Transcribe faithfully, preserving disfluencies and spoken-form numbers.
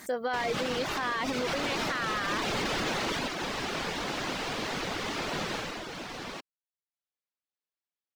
สบายดีค่ะทำไมเป็นไงคะ